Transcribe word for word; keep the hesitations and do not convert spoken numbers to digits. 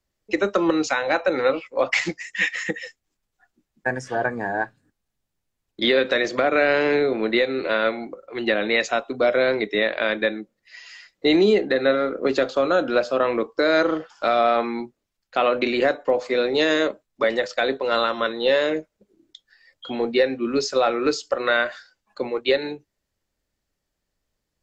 Kita temen seangkatan, bener. Tenis bareng ya? Iya, tenis bareng, kemudian um, menjalani S satu bareng gitu ya. Uh, dan ini Danar Wicaksono adalah seorang dokter. Um, kalau dilihat profilnya banyak sekali pengalamannya. Kemudian dulu setelah lulus pernah kemudian